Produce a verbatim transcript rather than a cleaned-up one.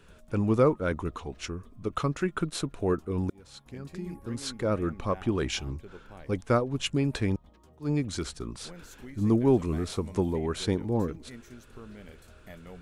and without agriculture, the country could support only a scanty and scattered population like that which maintained existence in the wilderness of the lower Saint Lawrence.